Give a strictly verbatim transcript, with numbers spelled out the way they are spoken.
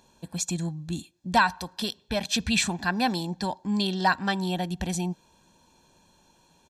questi dubbi, dato che percepisce un cambiamento nella maniera di presentare.